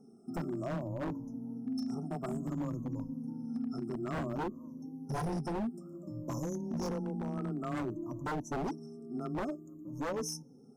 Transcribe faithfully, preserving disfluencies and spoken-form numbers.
இதெல்லாம் ரொம்ப பயங்கரமா இருக்குமா. அந்த நாள் பெரிதும் பயங்கரமான நாள் அப்படின்னு சொல்லி நம்ம வேர்ஸ்